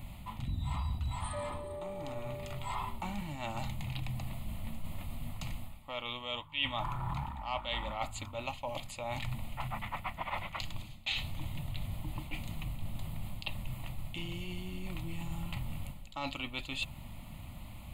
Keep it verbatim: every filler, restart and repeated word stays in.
Qua ero dove ero prima. Ah beh, grazie, bella forza, eh. Here we are. Altro ripeto.